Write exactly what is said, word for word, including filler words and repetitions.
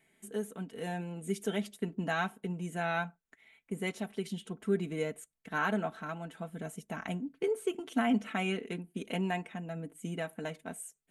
ist und ähm, sich zurechtfinden darf in dieser gesellschaftlichen Struktur, die wir jetzt gerade noch haben. Und ich hoffe, dass ich da einen winzigen kleinen Teil irgendwie ändern kann, damit sie da vielleicht was